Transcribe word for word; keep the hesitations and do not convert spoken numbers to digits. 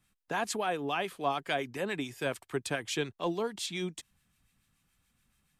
That's why LifeLock Identity Theft Protection alerts you to